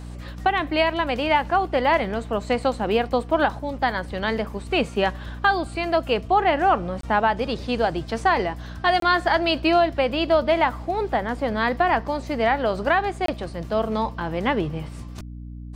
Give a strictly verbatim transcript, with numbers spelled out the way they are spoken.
Para ampliar la medida cautelar en los procesos abiertos por la Junta Nacional de Justicia, aduciendo que por error no estaba dirigido a dicha sala. Además, admitió el pedido de la Junta Nacional para considerar los graves hechos en torno a Benavides.